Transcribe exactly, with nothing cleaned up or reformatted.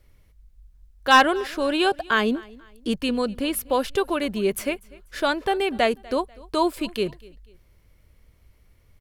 কারণ শরিয়ত আইন ইতিমধ্যেই স্পষ্ট করে দিয়েছে, সন্তানের দায়িত্ব তৌফিকের।